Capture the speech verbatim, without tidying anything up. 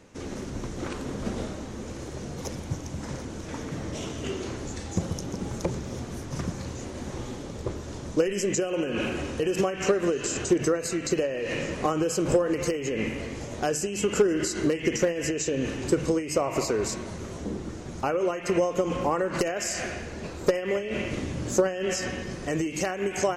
Ladies and gentlemen, it is my privilege to address you today on this important occasion as these recruits make the transition to police officers. I would like to welcome honored guests, family, friends, and the Academy class